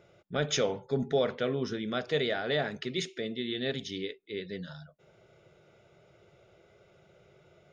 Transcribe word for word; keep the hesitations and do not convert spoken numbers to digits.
Ma ciò comporta l'uso di materiale e anche dispendio di energie e denaro.